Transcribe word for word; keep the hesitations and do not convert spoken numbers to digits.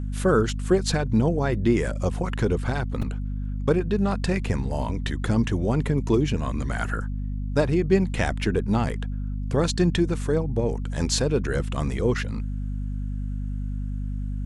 First, Fritz had no idea of what could have happened, but it did not take him long to come to one conclusion on the matter, that he had been captured at night, thrust into the frail boat, and set adrift on the ocean.